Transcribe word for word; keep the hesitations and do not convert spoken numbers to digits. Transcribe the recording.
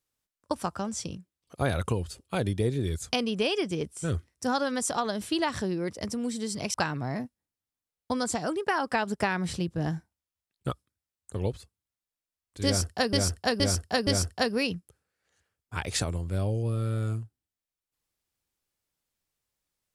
op vakantie. Oh ja, dat klopt. Ah, oh, die deden dit. En die deden dit. Ja. Toen hadden we met z'n allen een villa gehuurd. En toen moesten dus een ex-kamer. Omdat zij ook niet bij elkaar op de kamer sliepen. Ja, dat klopt. Dus, dus, ja, uh, dus, ja, uh, dus, ja, uh, dus ja. agree. Maar ik zou dan wel... Uh...